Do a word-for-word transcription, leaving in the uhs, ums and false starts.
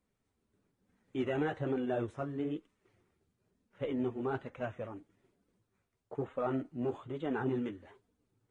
إذا مات من لا يصلي فإنه مات كافرا كفرا مخرجا عن الملة.